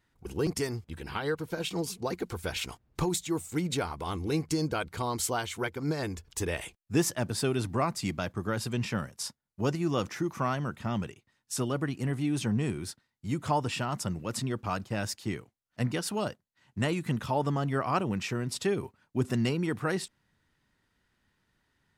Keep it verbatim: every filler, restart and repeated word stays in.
With LinkedIn, you can hire professionals like a professional. Post your free job on linkedin dot com slash recommend today. This episode is brought to you by Progressive Insurance. Whether you love true crime or comedy, celebrity interviews or news, you call the shots on what's in your podcast queue. And guess what? Now you can call them on your auto insurance too with the Name Your Price.